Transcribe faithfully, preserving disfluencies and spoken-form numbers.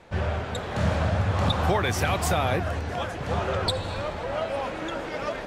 Portis outside.